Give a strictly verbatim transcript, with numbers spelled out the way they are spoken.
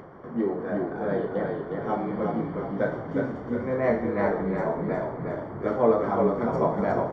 อยู่อยู่อะไรอย่างเงี้ยทำมาแต่แต่แน่ๆคืองานคืองานสองแบบแล้วพอเราทำเราทั้งสองแบบ